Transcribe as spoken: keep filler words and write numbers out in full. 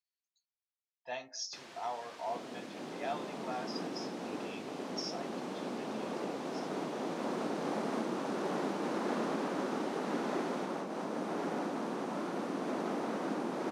Thanks to our augmented reality glasses, we gain insight into many things.